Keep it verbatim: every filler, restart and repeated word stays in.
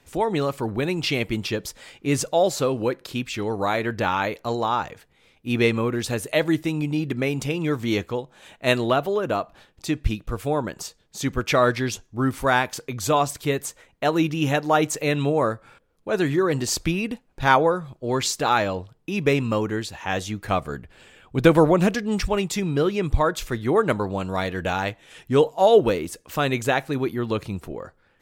Formula for winning championships is also what keeps your ride or die alive. eBay Motors has everything you need to maintain your vehicle and level it up to peak performance. Superchargers, roof racks, exhaust kits, L E D headlights, and more. Whether you're into speed, power, or style, eBay Motors has you covered. With over one hundred twenty-two million parts for your number one ride or die, you'll always find exactly what you're looking for.